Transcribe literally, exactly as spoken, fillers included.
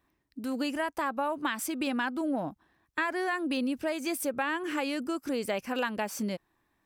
दुगैग्रा टाबआव मासे बेमा दङ आरो आं बेनिफ्राय जेसेबां हायो गोख्रै जायखारलांगासिनो।